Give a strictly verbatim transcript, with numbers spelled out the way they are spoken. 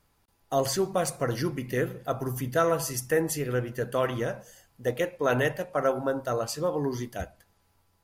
Al seu pas per Júpiter aprofità l'assistència gravitatòria d'aquest planeta per augmentar la seva velocitat.